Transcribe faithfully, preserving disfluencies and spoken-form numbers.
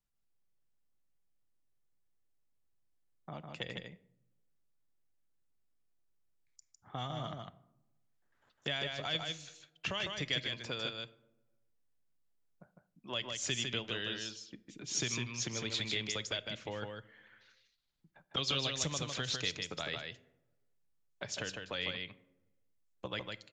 Okay. Huh. Yeah, I've, I've, I've tried, tried to get, to get into, into like, like city, city builders, builders sim, sim simulation games, games like that before. before. Those, Those are like, like some, some of the first games, games that I I started, I started playing. playing. But like, but like